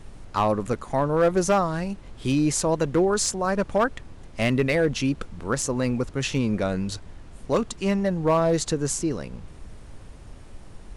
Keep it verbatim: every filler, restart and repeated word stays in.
Out of the corner of his eye, he saw the doors slide apart and an air jeep bristling with machine guns float in and rise to the ceiling.